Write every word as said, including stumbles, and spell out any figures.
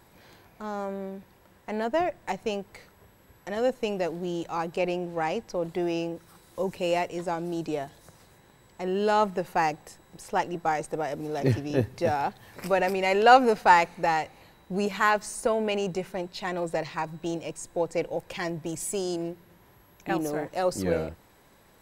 Um, another, I think, another thing that we are getting right or doing okay at is our media. I love the fact, I'm slightly biased about Ebony Live T V, duh, but I mean, I love the fact that we have so many different channels that have been exported or can be seen you elsewhere. Know, elsewhere. Yeah.